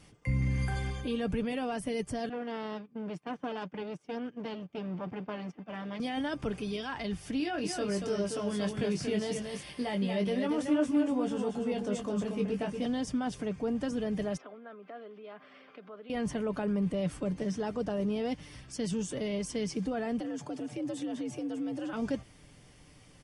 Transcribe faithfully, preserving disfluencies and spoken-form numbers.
Y lo primero va a ser echarle una, un vistazo a la previsión del tiempo. Prepárense para mañana porque llega el frío y sobre, y sobre todo, todo, según, según las previsiones, previsiones la nieve. La nieve. Tendremos cielos muy nubosos o cubiertos con precipitaciones más frecuentes durante la segunda mitad del día que podrían ser localmente fuertes. La cota de nieve se, sus, eh, se situará entre los cuatrocientos y los seiscientos metros, aunque